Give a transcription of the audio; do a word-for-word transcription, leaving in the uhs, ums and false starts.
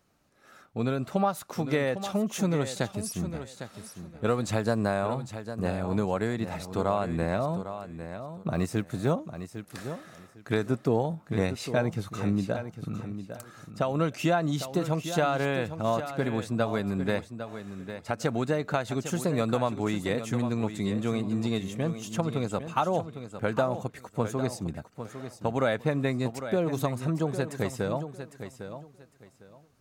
오늘은 토마스 쿡의 토마스 청춘으로, 쿡의 시작했습니다. 청춘으로 시작했습니다. 여러분 잘 잤나요? 여러분 잘 잤나요? 네, 오늘 월요일이 네, 다시 오늘 돌아왔네요. 다시 돌아왔네요. 많이 슬프죠? 많이 슬프죠? 그래도 또 그래도 네, 또, 시간은 계속 네, 갑니다. 시간은 계속 음. 갑니다. 자, 오늘 귀한 이십 대 청취자를 어, 특별히 모신다고 했는데, 모신다고 했는데 자체 모자이크 하시고 출생 연도만 보이게 주민등록증 인증, 인증해 주시면 추첨을 통해서 바로 별다운 커피 쿠폰 쏘겠습니다. 더불어 에프엠 댕진 특별 구성 삼 종 세트가 있어요.